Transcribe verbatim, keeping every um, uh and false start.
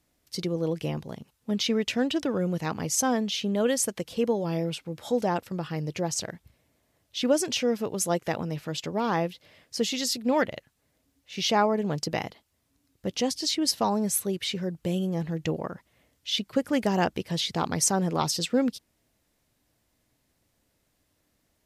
to do a little gambling. When she returned to the room without my son, she noticed that the cable wires were pulled out from behind the dresser. She wasn't sure if it was like that when they first arrived, so she just ignored it. She showered and went to bed. But just as she was falling asleep, she heard banging on her door. She quickly got up because she thought my son had lost his room key.